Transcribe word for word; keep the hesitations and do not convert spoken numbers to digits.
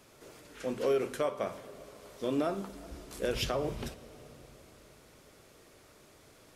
und eure Körper, sondern er schaut